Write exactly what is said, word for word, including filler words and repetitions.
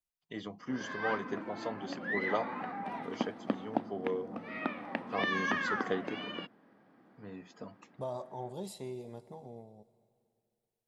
Et ils ont plus justement les têtes pensantes de ces projets-là, euh, chez Activision, pour euh, faire des jeux de cette qualité, quoi. Mais putain. Bah, en vrai, c'est maintenant. On...